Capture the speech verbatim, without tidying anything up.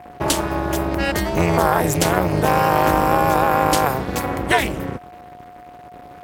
mas não dá.